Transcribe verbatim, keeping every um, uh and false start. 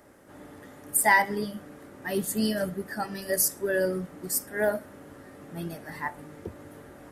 Sadly, my dream of becoming a squirrel whisperer may never happen.